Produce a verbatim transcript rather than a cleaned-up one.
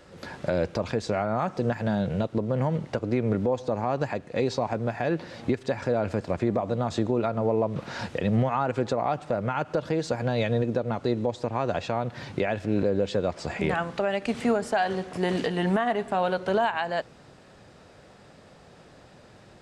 ترخيص الاعلانات ان احنا نطلب منهم تقديم البوستر هذا حق اي صاحب محل يفتح خلال فتره. في بعض الناس يقول انا والله يعني مو عارف الاجراءات، فمع الترخيص احنا يعني نقدر نعطيه البوستر هذا عشان يعرف الارشادات الصحيه. نعم طبعا اكيد في وسائل للمعرفه والاطلاع على